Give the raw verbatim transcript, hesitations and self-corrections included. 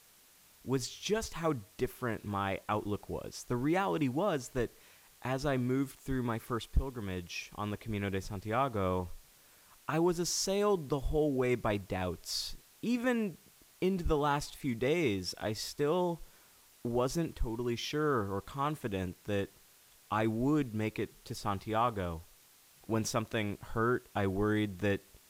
was just how different my outlook was. The reality was that as I moved through my first pilgrimage on the Camino de Santiago, I was assailed the whole way by doubts. Even into the last few days, I still wasn't totally sure or confident that I would make it to Santiago. When something hurt, I worried that